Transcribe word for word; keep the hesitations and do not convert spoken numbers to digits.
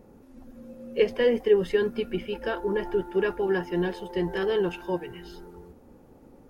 Esta distribución tipifica una estructura poblacional sustentada en los jóvenes.